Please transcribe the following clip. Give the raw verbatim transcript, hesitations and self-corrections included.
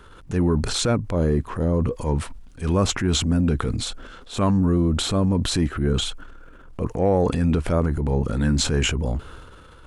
They were beset by a crowd of illustrious mendicants, some rude, some obsequious, but all indefatigable and insatiable.